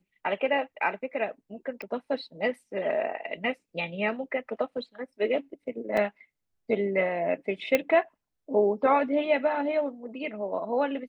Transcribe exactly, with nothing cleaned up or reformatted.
على كده على فكرة ممكن تطفش ناس آه، ناس، يعني هي ممكن تطفش ناس بجد في ال في ال في الشركة، وتقعد هي بقى، هي والمدير، هو هو اللي